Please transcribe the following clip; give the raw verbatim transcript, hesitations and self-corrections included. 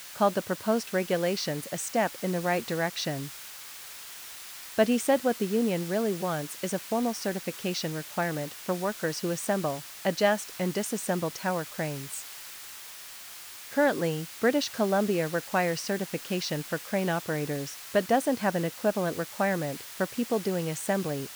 called the proposed regulations a step in the right direction. But he said what the union really wants is a formal certification requirement for workers who assemble, adjust and disassemble tower cranes. Currently, British Columbia requires certification for crane operators, but doesn't have an equivalent requirement for people doing assembly